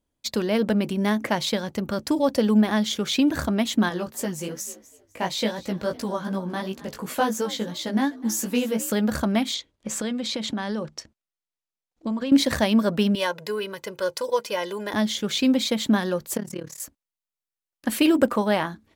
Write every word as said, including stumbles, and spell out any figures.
השתולל במדינה כאשר הטמפרטורות עלו מעל שלושים וחמש מעלות צלזיוס, כאשר הטמפרטורה הנורמלית בתקופה זו של השנה הוא סביב עשרים וחמש עד עשרים ושש מעלות. אומרים שחיים רבים יאבדו אם הטמפרטורות יעלו מעל שלושים ושש מעלות צלזיוס. אפילו בקוריאה,